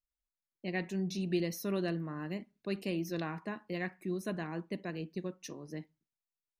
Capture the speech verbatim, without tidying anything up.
È raggiungibile solo dal mare poiché isolata e racchiusa da alte pareti rocciose.